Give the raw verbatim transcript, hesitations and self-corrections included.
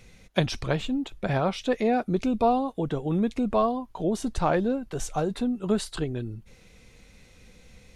Entsprechend beherrschte er mittelbar oder unmittelbar große Teile des alten Rüstringen.